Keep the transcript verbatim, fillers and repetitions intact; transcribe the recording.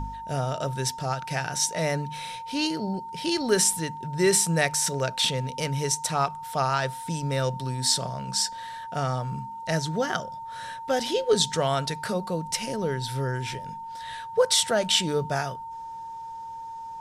uh, of this podcast. And he he listed this next selection in his top five female blues songs um, as well. But he was drawn to Koko Taylor's version. What strikes you about